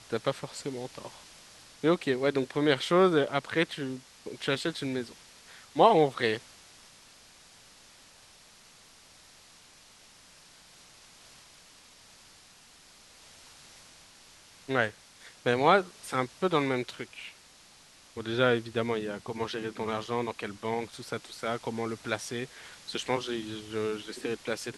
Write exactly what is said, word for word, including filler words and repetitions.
t'as pas forcément tort. Mais ok, ouais, donc première chose, après tu, tu achètes une maison. Moi, en vrai, ouais. Ben moi, c'est un peu dans le même truc. Bon, déjà, évidemment, il y a comment gérer ton argent, dans quelle banque, tout ça, tout ça, comment le placer. Parce que je pense que j'ai- je- j'essaierai de placer